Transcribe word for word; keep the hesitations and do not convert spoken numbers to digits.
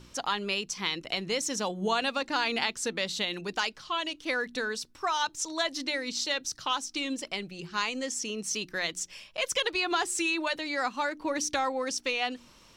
on May tenth, and this is a one-of-a-kind exhibition with iconic characters, props, legendary ships, costumes, and behind-the-scenes secrets. It's going to be a must-see whether you're a hardcore Star Wars fan